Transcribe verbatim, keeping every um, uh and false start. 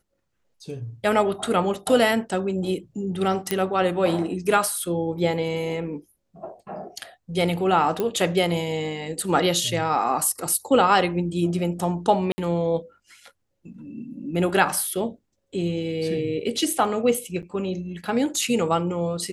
Sì. È una cottura molto lenta, quindi durante la quale poi il, il grasso viene, viene colato, cioè viene, insomma, riesce Ok. a, a scolare, quindi diventa un po' meno, meno grasso. Sì. E, e ci stanno questi che con il camioncino vanno, se